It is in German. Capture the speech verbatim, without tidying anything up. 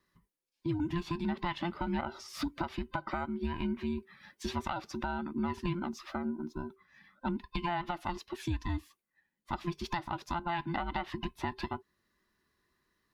Jugendliche, die nach Deutschland kommen, ja auch super viel Bock haben, hier irgendwie sich was aufzubauen und ein neues Leben anzufangen und so. Und egal, was alles passiert ist, ist auch wichtig, das aufzuarbeiten, aber dafür gibt's halt Therapie.